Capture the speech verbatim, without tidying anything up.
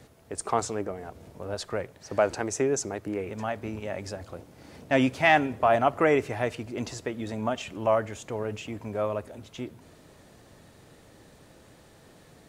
It's constantly going up. Well, that's great. So by the time you see this, it might be eight. It might be, yeah, exactly. Now you can buy an upgrade if you have, if you anticipate using much larger storage. You can go like